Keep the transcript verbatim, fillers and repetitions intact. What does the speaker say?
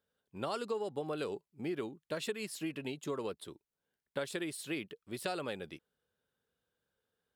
నాలుగవ బొమ్మలో మీరు టషరి స్ట్రీట్ ని చూడవచ్చు, టషరి స్ట్రీట్ విశాలమైనది.